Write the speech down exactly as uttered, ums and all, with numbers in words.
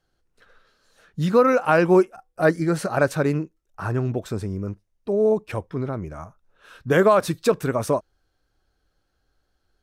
이거를 알고 아, 이것을 알아차린 안영복 선생님은 또 격분을 합니다. 내가 직접 들어가서